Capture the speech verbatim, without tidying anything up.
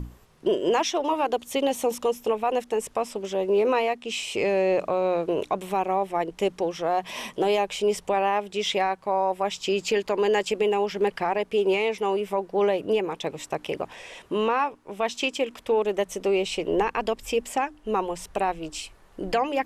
Nasze umowy adopcyjne są skonstruowane w ten sposób, że nie ma jakichś y, y, obwarowań typu, że no jak się nie sprawdzisz jako właściciel, to my na ciebie nałożymy karę pieniężną i w ogóle nie ma czegoś takiego. Ma właściciel, który decyduje się na adopcję psa, ma mu sprawić dom jak